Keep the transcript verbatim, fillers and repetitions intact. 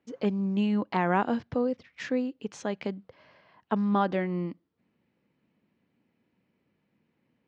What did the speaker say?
a new era of poetry. It's like a a modern